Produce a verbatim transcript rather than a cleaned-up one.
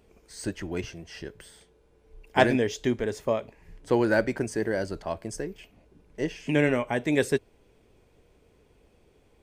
situationships. I think they're stupid as fuck. So would that be considered as a talking stage? Ish? No, no, no. I think a